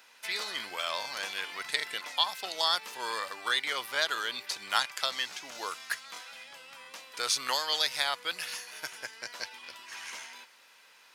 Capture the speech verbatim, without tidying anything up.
feeling well, and it would take an awful lot for a radio veteran to not come into work. Doesn't normally happen.